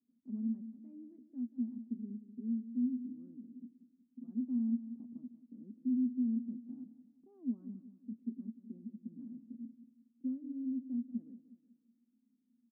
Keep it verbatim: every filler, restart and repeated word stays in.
And one of my favourite self-care activities is some grooming. Right above, pop on a silly T V show or podcast, pour a wine, and treat my skin to some nourishing. Join me in the self-care ritual.